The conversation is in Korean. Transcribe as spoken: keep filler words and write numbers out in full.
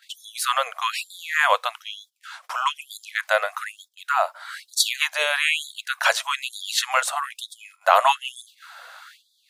여기서는 그 행위의 어떤 그 블록을 이기겠다는 그런 것보다 자기들이 가지고 있는 이심을 서로 이렇게 나눠